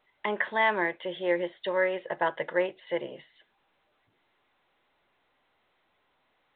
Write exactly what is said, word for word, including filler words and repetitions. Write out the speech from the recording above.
and clamored to hear his stories about the great cities.